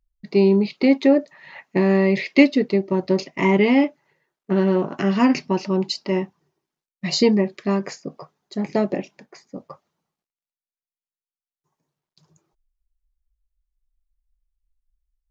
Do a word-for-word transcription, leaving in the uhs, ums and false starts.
Тийм эмэгтэйчүүд эрэгтэйчүүдийг бодвол арай анхаарал болгоомжтой машин барьдгаа гэсэн үг. Жолоо барьдаг гэсэн үг.